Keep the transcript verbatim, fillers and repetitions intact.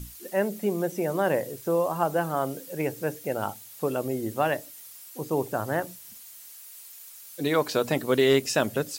En timme senare så hade han resväskorna fulla med givare och så åkte han hem. Det är också, jag tänker på det exemplet